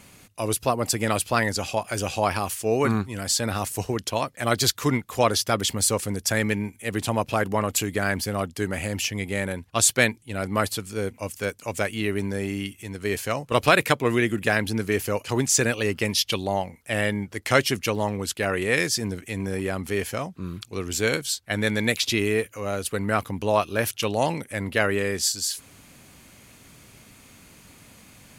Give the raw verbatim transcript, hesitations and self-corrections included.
I was play, once again I was playing as a high, as a high half forward, mm. you know, centre half forward type, and I just couldn't quite establish myself in the team. And every time I played one or two games, then I'd do my hamstring again. And I spent you know most of the of that of that year in the in the V F L. But I played a couple of really good games in the V F L, coincidentally against Geelong, and the coach of Geelong was Gary Ayres in the in the um, V F L mm. or the reserves. And then the next year was when Malcolm Blight left Geelong, and Gary Ayres is